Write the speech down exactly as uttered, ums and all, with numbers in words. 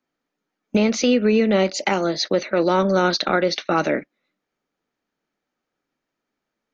Nancy reunites Alice with her long-lost artist father.